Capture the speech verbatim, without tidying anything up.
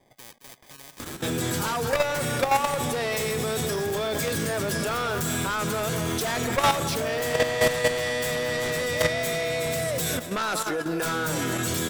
I work all day, but the work is never done. I'm a jack of all trades, master of none.